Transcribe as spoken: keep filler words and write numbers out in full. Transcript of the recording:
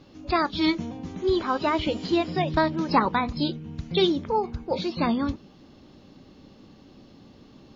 榨汁，蜜桃加水切碎放入搅拌机。这一步我是想用